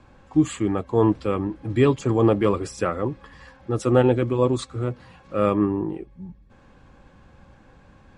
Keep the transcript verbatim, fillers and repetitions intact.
дыскусію наконт бел-чырвона-белага сцяга нацыянальнага беларускага.